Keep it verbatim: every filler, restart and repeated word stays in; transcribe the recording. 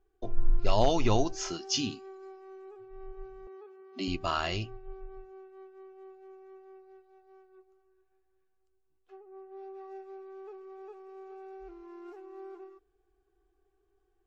遥有此寄。李白。